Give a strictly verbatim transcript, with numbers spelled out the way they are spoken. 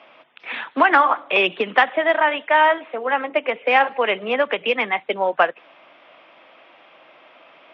Bueno, eh, quien tache de radical seguramente que sea por el miedo que tienen a este nuevo partido.